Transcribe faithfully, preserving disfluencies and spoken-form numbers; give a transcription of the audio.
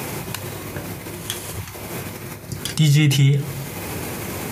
D G T